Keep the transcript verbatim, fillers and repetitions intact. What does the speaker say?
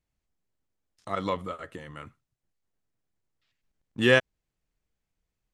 I love that game, man. Yeah.